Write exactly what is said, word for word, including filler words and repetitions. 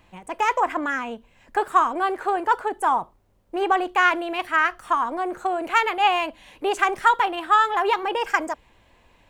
จะแก้ตัวทำไมคือขอเงินคืนก็คือจบมีบริการมีไหมคะขอเงินคืนแค่นั้นเองดิฉันเข้าไปในห้องแล้วยังไม่ได้ทันจะ